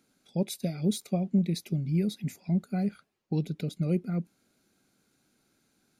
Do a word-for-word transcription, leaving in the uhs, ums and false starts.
Trotz der Austragung des Turniers in Frankreich wurde das Neubauprojekt